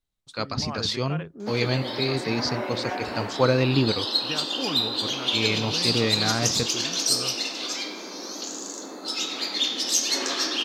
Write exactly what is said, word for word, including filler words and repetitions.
capacitación, obviamente te dicen cosas que están fuera del libro, porque no sirve de nada ese